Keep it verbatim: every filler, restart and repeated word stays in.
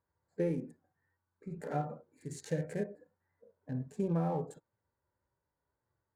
Spade picked up his jacket and came out.